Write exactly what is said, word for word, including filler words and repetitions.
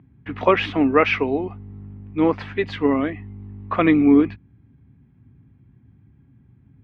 Plus proches sont Rushall, North Fitzroy, Collingwood,